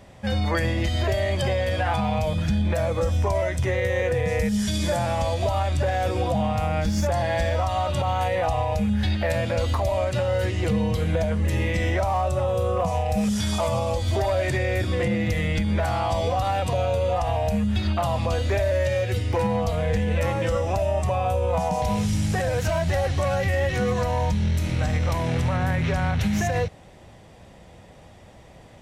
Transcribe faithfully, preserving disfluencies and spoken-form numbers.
Everything and I'll never forget it. Now I'm that one, sat on my own. In a corner you left me all alone. Avoided me, now I'm alone. I'm a dead boy in your room alone. There's a dead boy in your room. Like oh my god. Said